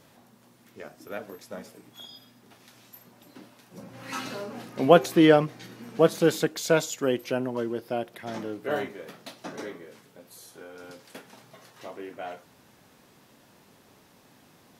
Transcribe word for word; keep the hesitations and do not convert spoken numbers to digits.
Yeah, so that works nicely. And what's the um, what's the success rate generally with that kind of? Very um, good, very good. That's uh, probably about